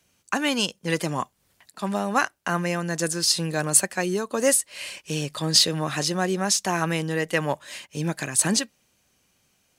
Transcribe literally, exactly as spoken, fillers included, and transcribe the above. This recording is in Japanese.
雨に濡れても。こんばんは、雨女ジャズシンガーの酒井陽子です、えー、今週も始まりました雨に濡れても。今からさんじゅっ